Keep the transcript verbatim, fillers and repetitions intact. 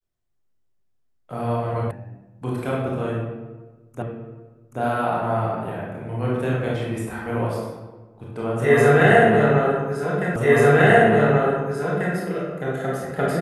اه يا راجل. بوت كامب طيب. ده ده انا يعني الموبايل بتاعي ما كانش بيستحمله اصلا. كنت بنزل هي مثلا زمان يا نهار، زمان كانت هي زمان يا نهار زمان كانت اسمه لا كانت خمسين خمسين